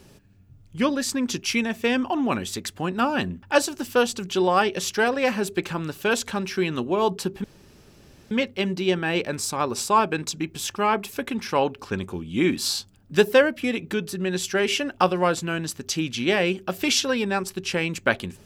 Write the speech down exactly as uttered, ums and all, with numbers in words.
You're listening to Tune F M on one oh six point nine. As of the first of July, Australia has become the first country in the world to permit M D M A and psilocybin to be prescribed for controlled clinical use. The Therapeutic Goods Administration, otherwise known as the T G A, officially announced the change back in